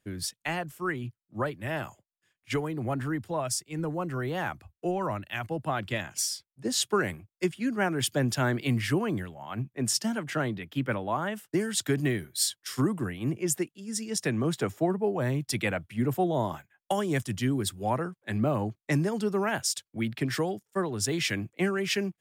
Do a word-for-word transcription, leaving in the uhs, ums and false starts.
News ad-free right now. Join Wondery Plus in the Wondery app or on Apple Podcasts. This spring, if you'd rather spend time enjoying your lawn instead of trying to keep it alive, there's good news. TruGreen is the easiest and most affordable way to get a beautiful lawn. All you have to do is water and mow, and they'll do the rest. Weed control, fertilization, aeration,